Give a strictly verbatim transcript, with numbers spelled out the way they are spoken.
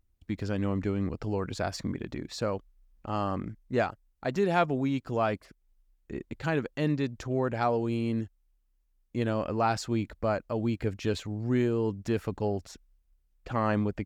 because I know I'm doing what the Lord is asking me to do. So, um, yeah, I did have a week like it, it kind of ended toward Halloween, you know, last week, but a week of just real difficult time with the